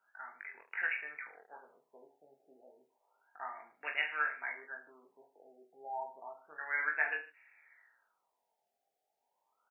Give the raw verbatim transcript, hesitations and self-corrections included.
um, to a person, to an organization, to a um, whatever. It might even be just a blog, blog, or whatever that is.